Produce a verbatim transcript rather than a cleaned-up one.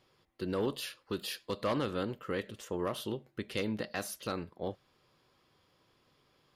The note which O'Donovan created for Russell became the S-Plan, or